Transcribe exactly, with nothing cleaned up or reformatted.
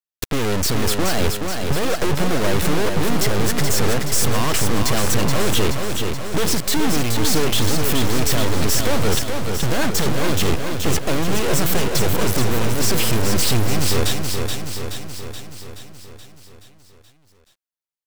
experience in this way may open the way for what retailers consider smart retail technology. Yet as two leading researchers in food retail have discovered, that technology is only as effective as the willingness of humans to use it.